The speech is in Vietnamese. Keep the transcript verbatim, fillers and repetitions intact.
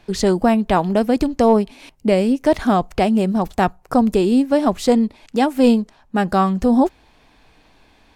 thực sự quan trọng đối với chúng tôi để kết hợp trải nghiệm học tập không chỉ với học sinh, giáo viên mà còn thu hút